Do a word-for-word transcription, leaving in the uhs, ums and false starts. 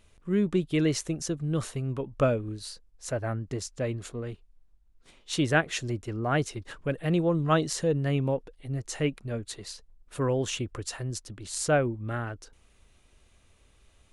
"Ruby Gillis thinks of nothing but bows," said Anne disdainfully. "She's actually delighted when anyone writes her name up in a take notice, for all she pretends to be so mad."